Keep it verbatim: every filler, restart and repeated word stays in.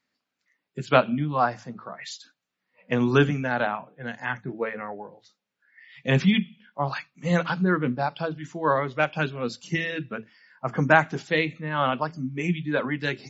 It's about new life in Christ and living that out in an active way in our world. And if you are like, man, I've never been baptized before, or I was baptized when I was a kid, but I've come back to faith now, and I'd like to maybe do that rededication.